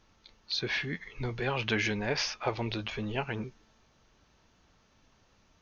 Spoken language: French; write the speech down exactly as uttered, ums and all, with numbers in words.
Ce fut une auberge de jeunesse avant de devenir une